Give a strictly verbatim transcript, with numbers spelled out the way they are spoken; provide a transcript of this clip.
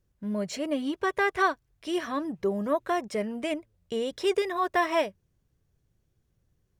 मुझे नहीं पता था कि हम दोनों का जन्मदिन एक ही दिन होता है!